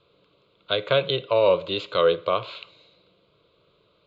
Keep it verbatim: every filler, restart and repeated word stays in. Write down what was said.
I can't eat all of this Curry Puff